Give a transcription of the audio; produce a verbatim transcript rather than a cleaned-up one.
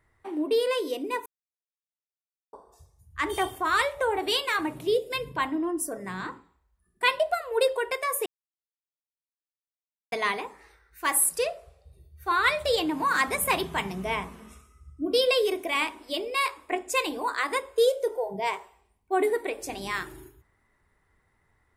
முடியல என்ன அந்த ஃபால்ட்டோடவே நாம ட்ரீட்மெண்ட் பண்ணணும்னு சொன்னா கண்டிப்பா முடி கொட்டதான் செய்யும். அதனால ஃபர்ஸ்ட் ஃபால்ட் என்னமோ அதை சரி பண்ணுங்க. முடியில இருக்கிற என்ன பிரச்சனையோ அதை தீர்த்துக்கோங்க. பொடுகு பிரச்சனையா,